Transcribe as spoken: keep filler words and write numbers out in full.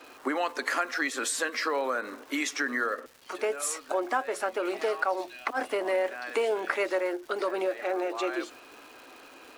Puteți conta pe Statele Unite ca un partener de încredere în domeniul energetic.